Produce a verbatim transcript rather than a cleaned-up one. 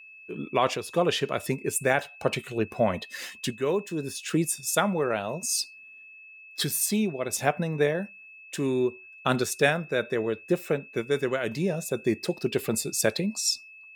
larger scholarship, I think, is that particular point. To go to the streets somewhere else, to see what is happening there, to understand that there were different, that there were ideas that they took to different settings,